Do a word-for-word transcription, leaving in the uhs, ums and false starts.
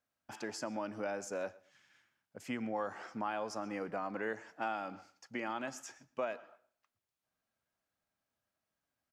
after someone who has a, a few more miles on the odometer, um, to be honest. But